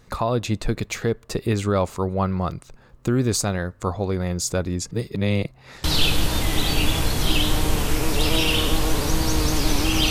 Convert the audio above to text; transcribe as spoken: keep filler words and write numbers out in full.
college, he took a trip to Israel for one month through the Center for Holy Land Studies. They, they